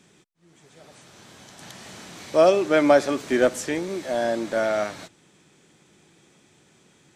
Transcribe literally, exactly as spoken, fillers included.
Well, by myself, Tirath Singh, and uh,